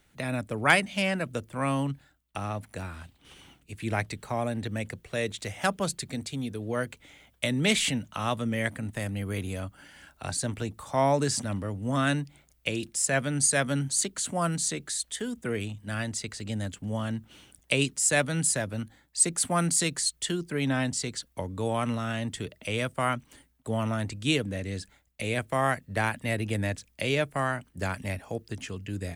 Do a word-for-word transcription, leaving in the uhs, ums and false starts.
down at the right hand of the throne of God. If you'd like to call in to make a pledge to help us to continue the work and mission of American Family Radio, uh, simply call this number, one eight seven seven, six one six, two three nine six. Again, that's one eight seven seven, six one six, two three nine six, or go online to A F R, go online to give, that is A F R dot net. Again, that's A F R dot net. Hope that you'll do that.